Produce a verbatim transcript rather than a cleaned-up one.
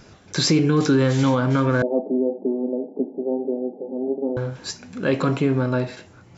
to say no to them. No, I'm not gonna help you guys to like take revenge or anything. I'm just gonna like continue with my life.